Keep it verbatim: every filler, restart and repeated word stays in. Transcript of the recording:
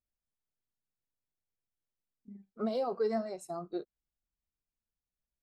没有规定类型，比